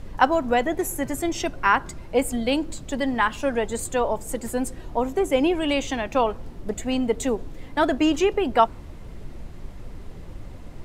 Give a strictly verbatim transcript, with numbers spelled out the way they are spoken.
about whether the Citizenship Act is linked to the National Register of Citizens or if there's any relation at all between the two. Now, the B J P government